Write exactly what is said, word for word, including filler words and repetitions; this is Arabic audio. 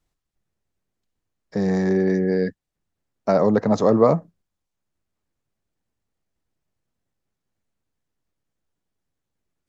إيه اقول لك انا سؤال بقى.